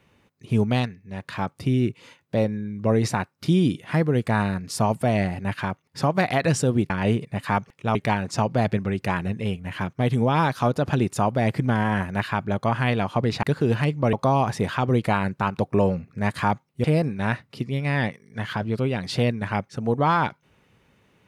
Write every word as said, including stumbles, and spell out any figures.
Human นะครับที่เป็นบริษัทที่ให้บริการซอฟต์แวร์นะครับซอฟต์แวร์ as a service นะครับเราบริการซอฟต์แวร์เป็นบริการนั่นเองนะครับหมายถึงว่าเขาจะผลิตซอฟต์แวร์ขึ้นมานะครับแล้วก็ให้เราเข้าไปใช้ก็คือให้บริการก็เสียค่าบริการตามตกลงนะครับเช่นนะคิดง่ายๆนะครับยกตัวอย่างเช่นนะครับสมมุติว่า